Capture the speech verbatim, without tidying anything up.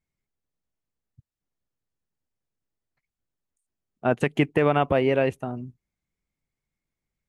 अच्छा, कितने बना पाई है राजस्थान?